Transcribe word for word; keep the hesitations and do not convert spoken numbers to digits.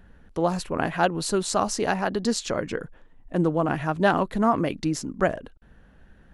The last one I had was so saucy I had to discharge her, and the one I have now cannot make decent bread."